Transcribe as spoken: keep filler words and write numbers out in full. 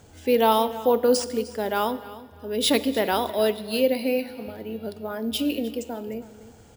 फिर आओ, photos click कराओ हमेशा की तरह। और ये रहे हमारी भगवान जी, इनके सामने